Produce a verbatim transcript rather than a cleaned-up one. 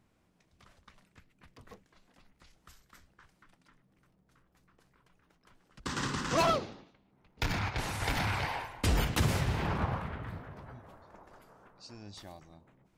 是小子。